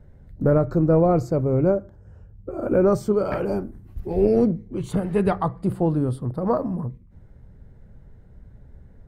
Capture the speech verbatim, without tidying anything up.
merakında varsa böyle böyle nasıl böyle o, sende de aktif oluyorsun, tamam mı?